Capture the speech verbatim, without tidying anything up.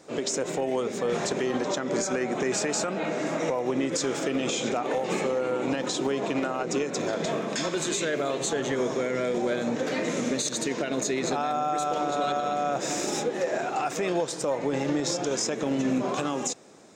A big step forward for, to be in the Champions League this season, but we need to finish that off uh, next week in uh, the Etihad. What does it say about Sergio Aguero when he misses two penalties and then uh, responds like that? I think it was tough when he missed the second penalty.